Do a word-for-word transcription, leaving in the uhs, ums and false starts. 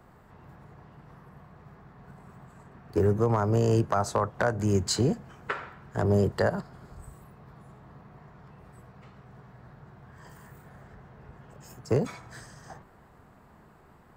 এরকম আমি এই পাসওয়ার্ডটা দিয়েছি, আমি এটা